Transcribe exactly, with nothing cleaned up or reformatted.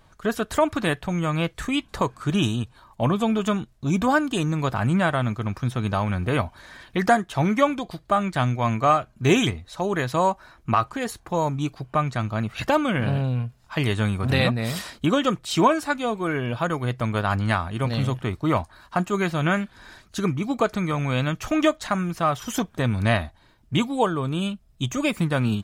그래서 트럼프 대통령의 트위터 글이 어느 정도 좀 의도한 게 있는 것 아니냐라는 그런 분석이 나오는데요. 일단 정경두 국방장관과 내일 서울에서 마크 에스퍼 미 국방장관이 회담을 음. 할 예정이거든요. 네네. 이걸 좀 지원 사격을 하려고 했던 것 아니냐 이런 네. 분석도 있고요. 한쪽에서는 지금 미국 같은 경우에는 총격 참사 수습 때문에 미국 언론이 이쪽에 굉장히